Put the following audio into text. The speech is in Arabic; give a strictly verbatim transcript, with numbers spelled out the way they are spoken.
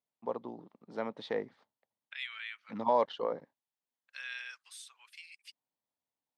برضو زي ما انت شايف. ايوه ايوه فاهم. انهار شوية. آه بص هو في في